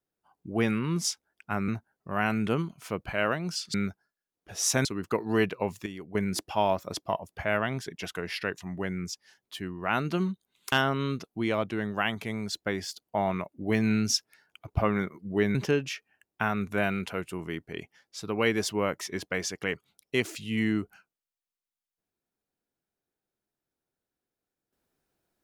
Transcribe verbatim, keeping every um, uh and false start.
wins and random for pairings. And percent, so we've got rid of the wins path as part of pairings. It just goes straight from wins to random. And we are doing rankings based on wins, opponent wintage, and then total V P. So the way this works is basically if you